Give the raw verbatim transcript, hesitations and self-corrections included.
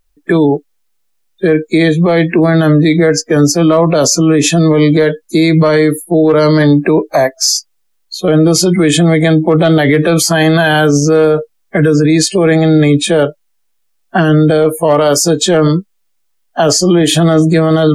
two. So H by two and mg gets cancelled out. Acceleration will get a by four m into x. So in this situation, we can put a negative sign as uh, it is restoring in nature. And uh, for S H M, acceleration is given as